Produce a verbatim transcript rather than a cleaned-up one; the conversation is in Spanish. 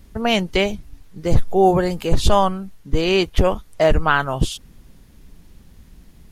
Posteriormente descubren que son, de hecho, hermanos.